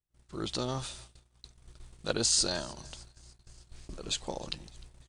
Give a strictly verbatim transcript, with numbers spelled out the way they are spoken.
First off, that is sound. That is quality.